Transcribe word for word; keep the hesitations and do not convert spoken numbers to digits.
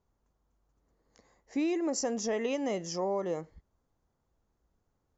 фильмы с анджелиной джоли